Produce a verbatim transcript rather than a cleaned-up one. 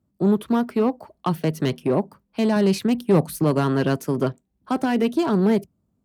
Unutmak yok, affetmek yok, helalleşmek yok sloganları atıldı. Hatay'daki anma